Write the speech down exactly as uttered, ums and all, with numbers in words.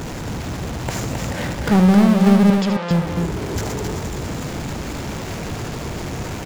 Канал Еврокино.